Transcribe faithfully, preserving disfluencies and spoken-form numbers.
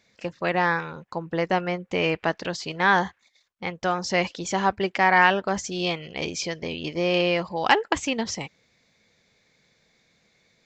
que fueran completamente patrocinadas. Entonces, quizás aplicar algo así en edición de videos o algo así, no sé.